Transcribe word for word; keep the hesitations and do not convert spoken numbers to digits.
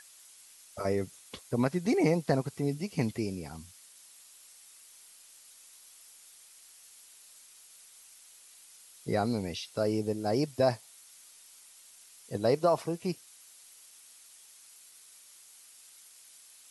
طيب. طب ما تديني هنت، انا كنت مديك هنتين يا عم. يا عم ماشي. طيب اللعيب ده اللعيب ده افريقي؟